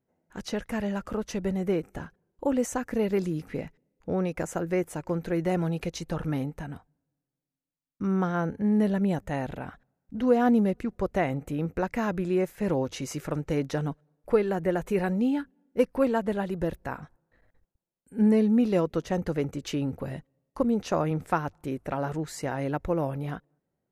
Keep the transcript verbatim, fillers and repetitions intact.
a cercare la croce benedetta o le sacre reliquie, unica salvezza contro i demoni che ci tormentano. Ma nella mia terra due anime più potenti, implacabili e feroci si fronteggiano, quella della tirannia e quella della libertà. Nel milleottocentoventicinque cominciò infatti tra la Russia e la Polonia